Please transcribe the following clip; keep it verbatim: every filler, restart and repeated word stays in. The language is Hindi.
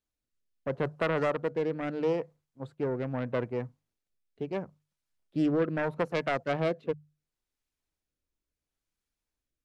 पचहत्तर हजार रुपये तेरे मान ले उसके हो गए मॉनिटर के। ठीक है। कीबोर्ड माउस का सेट आता है छ-